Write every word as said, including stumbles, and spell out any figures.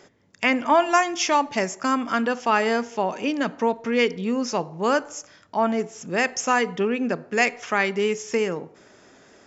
An online shop has come under fire for inappropriate use of words on its website during the Black Friday sale